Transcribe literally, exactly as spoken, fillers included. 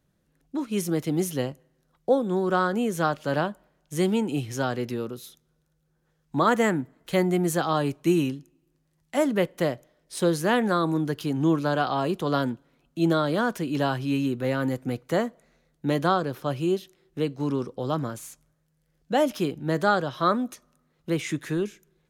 Bu hizmetimizle o nurani zatlara zemin ihzar ediyoruz. Madem kendimize ait değil, elbette sözler namındaki nurlara ait olan inayat-ı ilahiyeyi beyan etmekte medar-ı fahir ve gurur olamaz. Belki medar-ı hamd ve şükür